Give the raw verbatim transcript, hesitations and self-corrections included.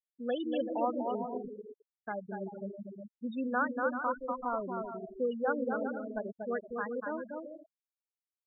Lady of all the ages, cried the maiden, did you not give hospitality to a young woman but a short time ago?